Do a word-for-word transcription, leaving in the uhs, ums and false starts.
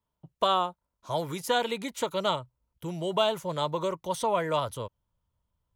अप्पा, हांव विचार लेगीत शकना तूं मोबायल फोनाबगर कसो वाडलो हाचो.